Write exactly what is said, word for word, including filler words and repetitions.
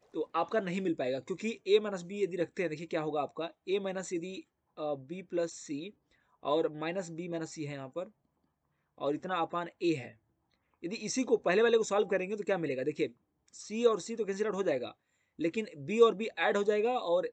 तो आपका नहीं मिल पाएगा, क्योंकि ए माइनस बी यदि रखते हैं, देखिए क्या होगा आपका, ए माइनस यदि बी प्लस सी और माइनस बी माइनस सी है यहाँ पर, और इतना अपान ए है। यदि इसी को पहले वाले को सॉल्व करेंगे तो क्या मिलेगा, देखिए सी और सी तो कैंसिल आउट हो जाएगा, लेकिन बी और बी ऐड हो जाएगा और